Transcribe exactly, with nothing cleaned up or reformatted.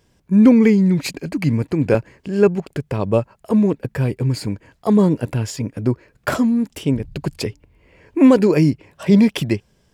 ꯅꯣꯡꯂꯩ-ꯅꯨꯡꯁꯤꯠ ꯑꯗꯨꯒꯤ ꯃꯇꯨꯡꯗ ꯂꯧꯕꯨꯛꯇ ꯇꯥꯕ ꯑꯃꯣꯠ-ꯑꯀꯥꯏ ꯑꯃꯁꯨꯡ ꯑꯃꯥꯡ-ꯑꯇꯥꯁꯤꯡ ꯑꯗꯨ ꯈꯝ ꯊꯦꯡꯅ ꯇꯨꯀꯠꯆꯩ꯫ ꯃꯗꯨ ꯑꯩ ꯍꯩꯅꯈꯤꯗꯦ꯫